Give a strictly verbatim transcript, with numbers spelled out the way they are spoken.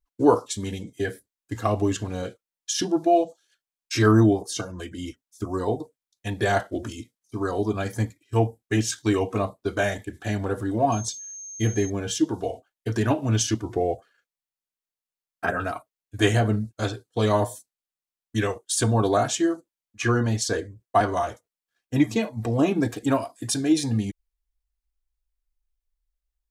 works, meaning if the Cowboys win a Super Bowl, Jerry will certainly be thrilled and Dak will be thrilled. And I think he'll basically open up the bank and pay him whatever he wants if they win a Super Bowl. If they don't win a Super Bowl, I don't know. If they have a, a playoff, you know, similar to last year, Jerry may say bye-bye. And you can't blame the, you know, it's amazing to me.